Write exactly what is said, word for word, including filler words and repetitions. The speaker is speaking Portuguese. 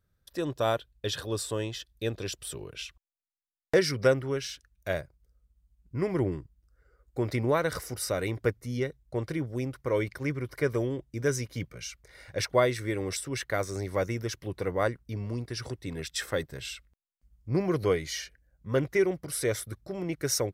sustentar as relações entre as pessoas, ajudando-as a, número um, continuar a reforçar a empatia, contribuindo para o equilíbrio de cada um e das equipas, as quais viram as suas casas invadidas pelo trabalho e muitas rotinas desfeitas. Número dois. Manter um processo de comunicação